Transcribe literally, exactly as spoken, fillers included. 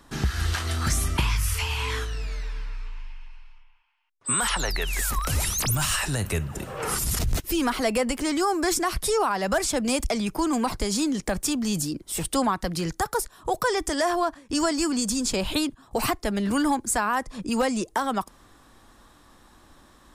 محلى جدك محلى جدك في محلى جدك لليوم باش نحكيو على برشا بنات اللي يكونوا محتاجين للترطيب اليدين، سورتو مع تبديل الطقس وقلة القهوة يوليو اليدين شايحين، وحتى من لونهم ساعات يولي أغمق.